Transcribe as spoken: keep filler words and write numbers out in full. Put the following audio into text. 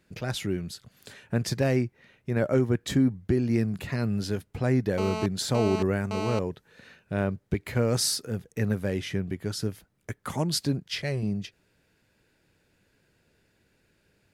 classrooms. And today, you know, over two billion cans of Play-Doh have been sold around the world um, because of innovation, because of a constant change